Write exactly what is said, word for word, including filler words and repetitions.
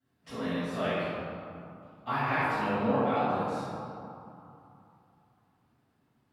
And it's like, I have to know more about this.